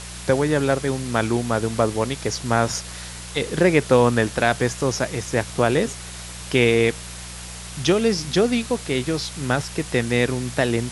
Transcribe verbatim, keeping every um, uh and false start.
te voy a hablar de un Maluma, de un Bad Bunny, que es más eh, reggaetón, el trap, estos este, actuales, que yo les yo digo que ellos, más que tener un talento